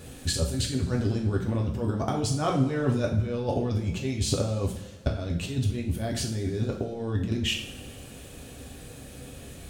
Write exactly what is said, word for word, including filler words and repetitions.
stuff. Thanks again to Brenda Lindbergh coming on the program. I was not aware of that bill or the case of uh, kids being vaccinated or getting sh-